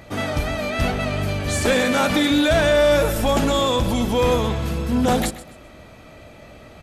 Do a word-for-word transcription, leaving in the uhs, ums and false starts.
Σ' ένα τηλέφωνο βουβό να